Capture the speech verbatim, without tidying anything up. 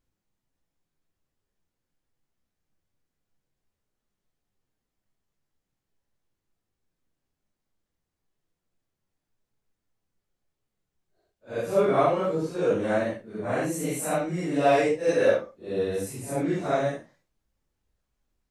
Eee, tabii ben buna katılıyorum. Yani, eee, bence seksen bir vilayette de, eee, seksen bir tane